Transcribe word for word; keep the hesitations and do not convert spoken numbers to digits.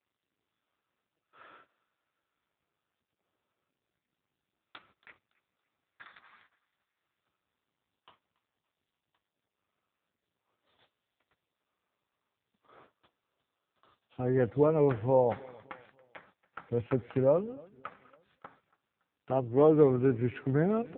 I get one over four plus epsilon. Dat was over dit instrument.